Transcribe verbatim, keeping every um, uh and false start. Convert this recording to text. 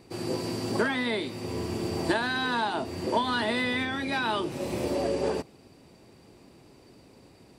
Three, two, one, here we go.